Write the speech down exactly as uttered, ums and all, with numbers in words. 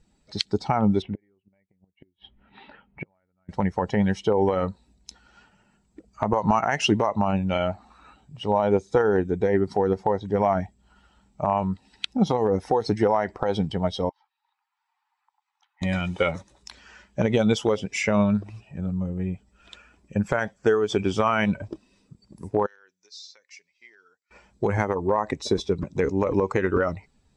Just the time of this video is making, which is July the ninth, twenty fourteen. There's still, uh, I bought my, I actually bought mine uh, July the third, the day before the fourth of July. Um, that's over a fourth of July present to myself. And, uh, and again, this wasn't shown in the movie. In fact, there was a design where this section here would have a rocket system that lo located around